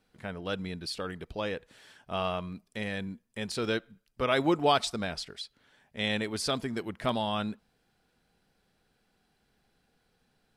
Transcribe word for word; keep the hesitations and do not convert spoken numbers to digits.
kind of led me into starting to play it. Um, and, and so that, but I would watch the Masters, and it was something that would come on